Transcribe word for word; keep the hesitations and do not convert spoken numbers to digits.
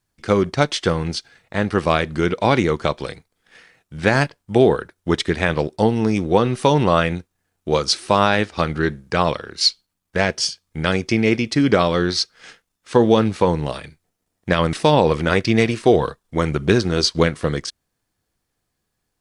code touchtones, and provide good audio coupling. That board, which could handle only one phone line, was five hundred dollars. That's nineteen eighty-two dollars for one phone line. Now in fall of nineteen eighty-four, when the business went from ex